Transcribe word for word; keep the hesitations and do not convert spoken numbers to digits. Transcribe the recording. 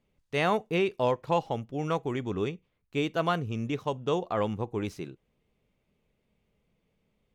তেওঁ এই অৰ্থ সম্পূৰ্ণ কৰিবলৈ কেইটামান হিন্দী শব্দও আৰম্ভ কৰিছিল: